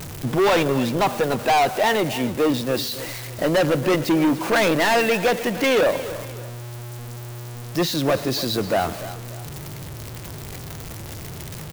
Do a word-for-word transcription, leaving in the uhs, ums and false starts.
boy knows nothing about the energy business and never been to Ukraine. How did he get the deal? This is what this is about.